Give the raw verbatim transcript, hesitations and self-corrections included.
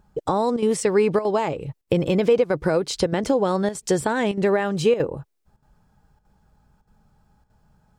All new Cerebral Way, an innovative approach to mental wellness designed around you.